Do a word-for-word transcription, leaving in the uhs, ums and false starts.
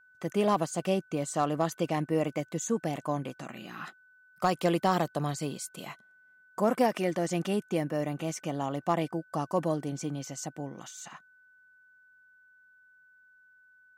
että tilavassa keittiössä oli vastikään pyöritetty superkonditoriaa. Kaikki oli tahdottoman siistiä. Korkeakiltoisen keittiön pöydän keskellä oli pari kukkaa koboltin sinisessä pullossa.